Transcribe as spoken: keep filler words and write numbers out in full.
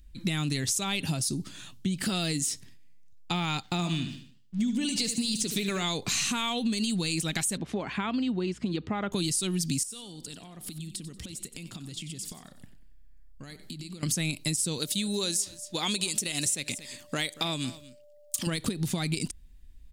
down their side hustle, because uh, um, you really just need to figure out how many ways, like I said before, how many ways can your product or your service be sold in order for you to replace the income that you just fired, right? You dig what I'm saying? And so if you was, well, I'm gonna get into that in a second, right? Um, right quick before I get into